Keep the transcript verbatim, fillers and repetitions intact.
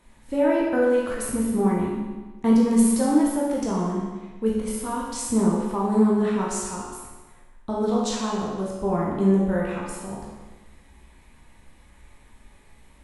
Very early Christmas morning, and in the stillness of the dawn, with the soft snow falling on the housetops, a little child was born in the Bird household.